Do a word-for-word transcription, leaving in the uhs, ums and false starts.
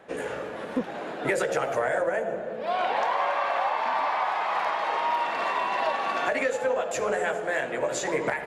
You guys like Jon Cryer, right? How do you guys feel about Two and a Half Men? Do you want to see me back?